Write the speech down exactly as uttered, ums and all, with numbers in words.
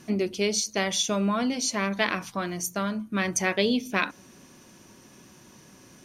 هندوکش در شمال شرق افغانستان منطقه‌ای فعال